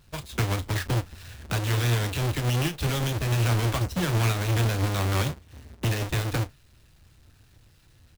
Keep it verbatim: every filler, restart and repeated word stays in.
Ce rapprochement a duré quelques minutes. L'homme était déjà reparti avant l'arrivée de la gendarmerie. Il a été interpellé.